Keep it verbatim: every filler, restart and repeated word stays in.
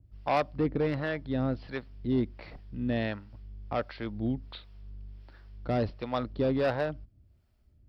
आप देख रहे हैं कि यहाँ सिर्फ एक नेम एट्रीब्यूट का इस्तेमाल किया गया है।